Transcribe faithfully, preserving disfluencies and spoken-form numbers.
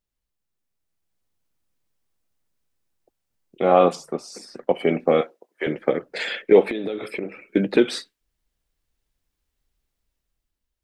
Ja, das, das auf jeden Fall. Auf jeden Fall. Ja, vielen Dank für, für die Tipps.